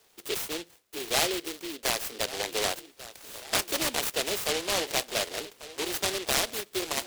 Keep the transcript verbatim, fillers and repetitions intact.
ülkesinin ihlal edildiği iddiasında bulundular. Mahkeme başkanı savunma avukatlarının Burisma'nın daha büyük bir